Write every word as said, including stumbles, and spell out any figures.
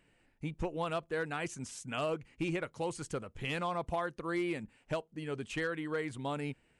He put one up there nice and snug. He hit a closest to the pin on a par three and helped, you know, the charity raise money.